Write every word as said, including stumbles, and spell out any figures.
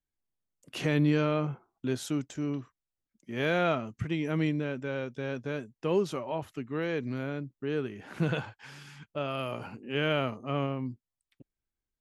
Kenya, Lesotho. Yeah, pretty. I mean, that that that that those are off the grid, man. Really. uh, yeah. Um,